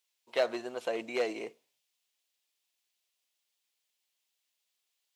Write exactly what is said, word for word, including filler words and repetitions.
क्या business idea ये?